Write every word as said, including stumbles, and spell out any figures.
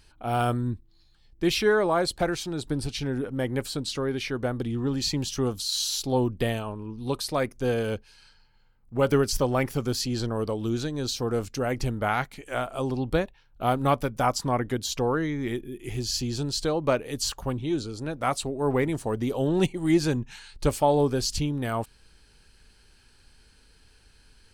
Um, this year, Elias Pettersson has been such a magnificent story this year, Ben, but he really seems to have slowed down. Looks like the whether it's the length of the season or the losing has sort of dragged him back uh, a little bit. Uh, not that that's not a good story, his season still, but it's Quinn Hughes, isn't it? That's what we're waiting for. The only reason to follow this team now